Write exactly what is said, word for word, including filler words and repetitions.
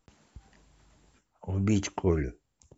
убить колю